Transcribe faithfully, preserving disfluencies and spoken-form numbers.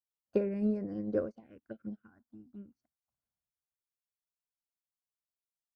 给人也能留下一个很好的第一印象。